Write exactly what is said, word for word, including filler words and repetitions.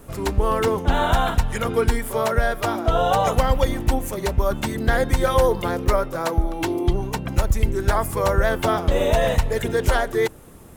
Tomorrow, ah. you don't go live forever. Oh. The one way you cook for your body, now be your own, my brother. Oh. Nothing to last forever. Hey. Make you try to